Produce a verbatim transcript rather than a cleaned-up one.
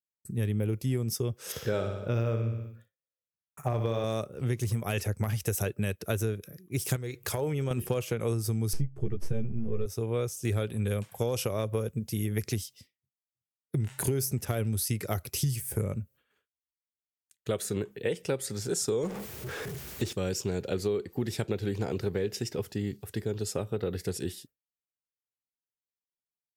ja die Melodie und so. Ja. Ähm, aber wirklich im Alltag mache ich das halt nicht. Also ich kann mir kaum jemanden vorstellen, außer so Musikproduzenten oder sowas, die halt in der Branche arbeiten, die wirklich im größten Teil Musik aktiv hören. Glaubst du, echt? Glaubst du, das ist so? Ich weiß nicht. Also gut, ich habe natürlich eine andere Weltsicht auf die, auf die ganze Sache, dadurch, dass ich